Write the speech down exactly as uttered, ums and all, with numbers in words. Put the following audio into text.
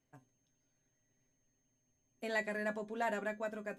En la carrera popular habrá cuatro categorías.